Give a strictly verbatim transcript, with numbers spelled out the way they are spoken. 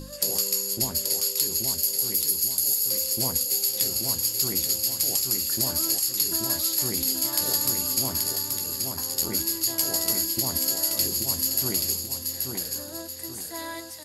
four, one, four, two, one, three, two, one, three, one, two, one, three, four, three, one, two, one, three, four, three, one, one, three, four, three, one, two, one, three, three.